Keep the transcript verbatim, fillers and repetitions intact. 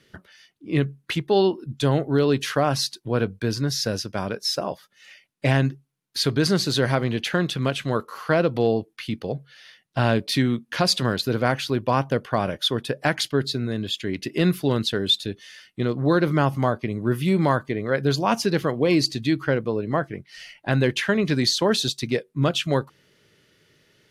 You know, people don't really trust what a business says about itself. And so businesses are having to turn to much more credible people, uh, to customers that have actually bought their products, or to experts in the industry, to influencers, to, you know, word of mouth marketing, review marketing, right? There's lots of different ways to do credibility marketing. And they're turning to these sources to get much more